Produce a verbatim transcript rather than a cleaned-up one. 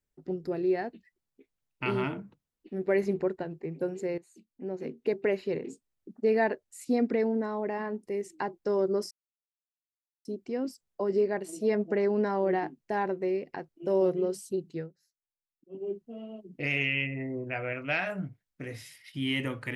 puntualidad. Ajá. Me parece importante. Entonces, no sé, ¿qué prefieres? ¿Llegar siempre una hora antes a todos los sitios o llegar siempre una hora tarde a todos los sitios? Eh, la verdad, prefiero,